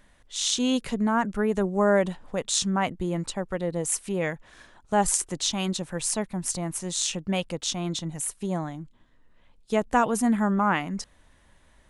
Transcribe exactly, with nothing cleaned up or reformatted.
She could not breathe a word which might be interpreted as fear, lest the change of her circumstances should make a change in his feeling. Yet that was in her mind.